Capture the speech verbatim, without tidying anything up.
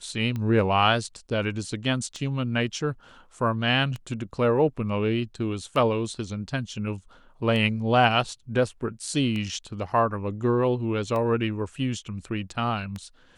Sem realized that it is against human nature for a man to declare openly to his fellows his intention of laying last desperate siege to the heart of a girl who has already refused him three times.